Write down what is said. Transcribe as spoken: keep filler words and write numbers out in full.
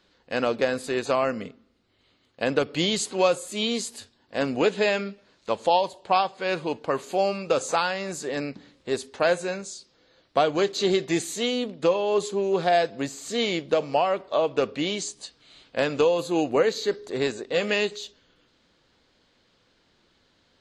and against his army. And the beast was seized, and with him the false prophet who performed the signs in his presence, by which he deceived those who had received the mark of the beast and those who worshipped his image.